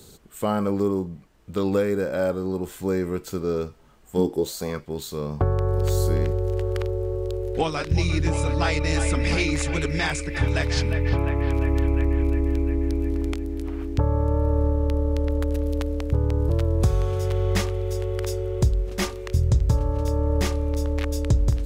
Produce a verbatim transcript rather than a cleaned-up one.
find a little delay to add a little flavor to the vocal sample. So let's see. All I need is a light and some haze with a master collection.